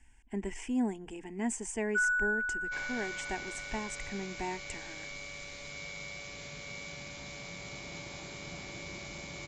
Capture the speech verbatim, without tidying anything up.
and the feeling gave a necessary spur to the courage that was fast coming back to her.